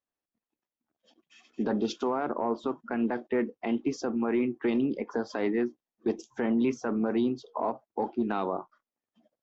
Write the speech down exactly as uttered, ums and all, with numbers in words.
The destroyer also conducted anti-submarine training exercises with friendly submarines off Okinawa.